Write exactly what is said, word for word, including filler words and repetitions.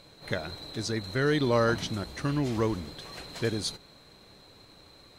is a very large nocturnal rodent that is